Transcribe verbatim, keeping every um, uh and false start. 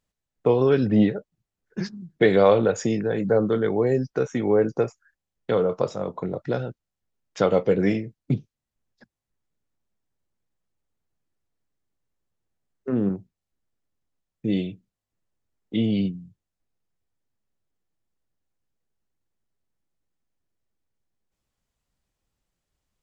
todo el día pegado a la silla y dándole vueltas y vueltas. ¿Qué habrá pasado con la plata? ¿Se habrá perdido? Mm, sí. Y